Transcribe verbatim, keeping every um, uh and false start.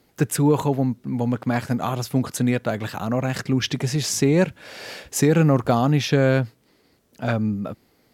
dazugekommen, wo, wo wir gemerkt haben, ah, das funktioniert eigentlich auch noch recht lustig. Es ist sehr, sehr ein organischer ähm,